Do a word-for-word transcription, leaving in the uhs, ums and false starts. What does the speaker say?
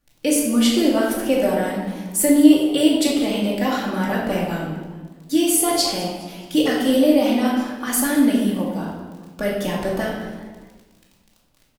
اس مشکل وقت کے دوران سنیے ایک جٹ رہنے کا ہمارا پیغام۔ یہ سچ ہے کہ اکیلے رہنا آسان نہیں ہوگا، پر کیا پتہ